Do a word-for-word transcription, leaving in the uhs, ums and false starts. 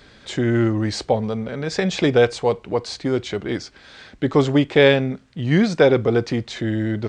to respond. And, and essentially that's what, what stewardship is, because we can use that ability to